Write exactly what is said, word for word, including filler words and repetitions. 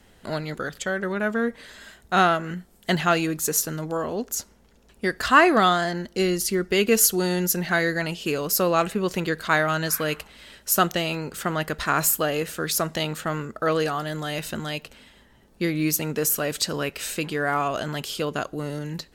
on your birth chart or whatever, um, and how you exist in the world. Your Chiron is your biggest wounds and how you're going to heal. So a lot of people think your Chiron is like something from like a past life or something from early on in life, and like you're using this life to like figure out and like heal that wound.